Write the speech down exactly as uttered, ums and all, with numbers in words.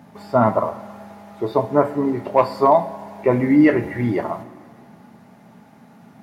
Cindre, soixante-neuf mille trois cents, Caluire et cuire.